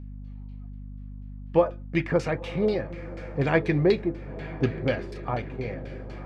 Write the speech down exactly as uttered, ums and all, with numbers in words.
but because I can, and I can make it the best I can.